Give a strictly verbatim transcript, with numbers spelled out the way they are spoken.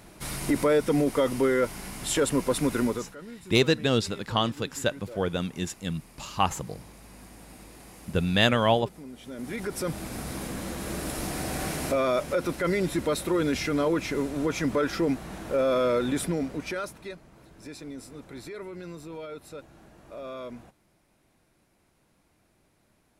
David knows that the conflict set before them is impossible. The men are all... Этот комьюнити построен еще на очень, в очень большом э, лесном участке. Здесь они презервами называются.